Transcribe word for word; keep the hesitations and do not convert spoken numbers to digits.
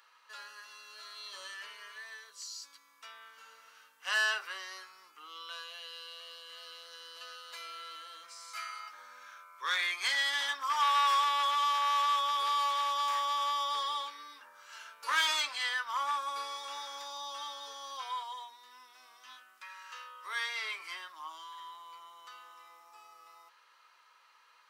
Heaven bless. Bring him home. Bring him home. Bring him home.